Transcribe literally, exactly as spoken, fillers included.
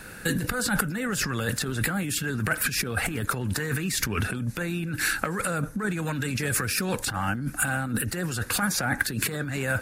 The person I could nearest relate to was a guy who used to do the breakfast show here called Dave Eastwood, who'd been a, a Radio one D J for a short time, and Dave was a class act. He came here